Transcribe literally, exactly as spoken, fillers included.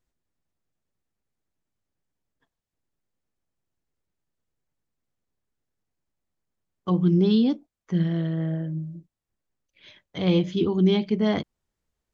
أغنية آه، آه، في أغنية كده